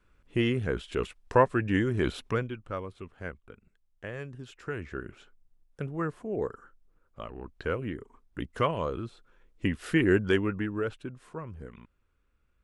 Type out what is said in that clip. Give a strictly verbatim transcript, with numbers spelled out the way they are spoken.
He has just proffered you his splendid palace of Hampton, and his treasures. And wherefore? I will tell you. Because he feared they would be wrested from him.